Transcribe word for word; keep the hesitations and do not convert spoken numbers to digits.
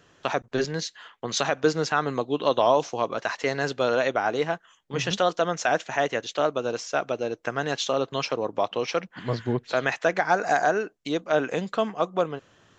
صاحب بيزنس، وانا صاحب بيزنس هعمل مجهود اضعاف، وهبقى تحتيها ناس براقب عليها، ومش مهم. هشتغل ثماني ساعات في حياتي، هتشتغل بدل الساعة بدل ال ثمانية هتشتغل اتناشر و14. مظبوط. فمحتاج على الاقل يبقى الانكم اكبر من